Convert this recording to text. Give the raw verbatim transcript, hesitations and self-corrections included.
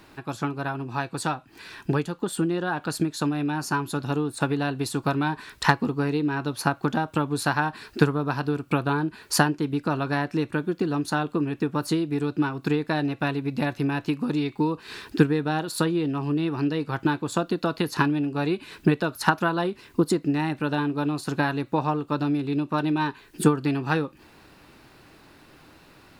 आकर्षण गराउनु भएको छ। बैठकको शून्य र आकस्मिक समयमा सांसदहरू छविलाल विश्वकर्मा, ठाकुर गैरी, माधव सापकोटा, प्रभु शाह, ध्रुवबहादुर प्रधान, शान्ति विक लगायतले प्रकृति लम्सालको मृत्युपछि विरोधमा उत्रिएका नेपाली विद्यार्थीमाथि गरिएको दुर्व्यवहार सही नहुने भन्दै घटनाको सत्य तथ्य छानबिन गरी मृतक छात्रलाई उचित न्याय प्रदान गर्न सरकारले पहल कदमी लिनुपर्नेमा जोड दिनुभयो।